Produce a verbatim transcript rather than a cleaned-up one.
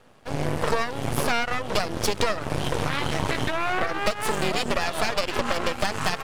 Gong, sorong, dan cedor. Rontok sendiri berasal dari kependekan kata